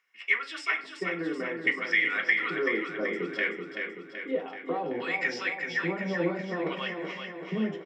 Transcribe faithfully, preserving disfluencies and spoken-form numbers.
It was just like just like just like cuisine. I think it was I think it was I think it was too too too. Yeah, probably. Because like because you're running a restaurant with like like.